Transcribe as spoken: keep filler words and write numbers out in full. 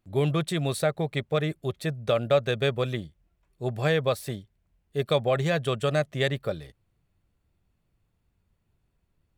ଗୁଣ୍ଡୁଚିମୂଷାକୁ କିପରି ଉଚିତ୍ ଦଣ୍ଡ ଦେବେ ବୋଲି ଉଭୟେ ବସି ଏକ ବଢ଼ିଆ ଯୋଜନା ତିଆରି କଲେ ।